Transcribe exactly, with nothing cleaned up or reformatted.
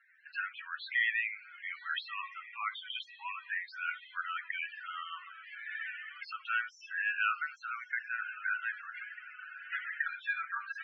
the times we were skating, you know, we were still on the pucks. There's just a lot of things that were not good. Um, sometimes it happens, so we picked that up.